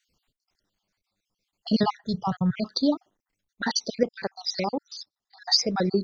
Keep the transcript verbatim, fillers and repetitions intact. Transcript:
En l'actiponometria va estar de part de Zeus en la seva lluita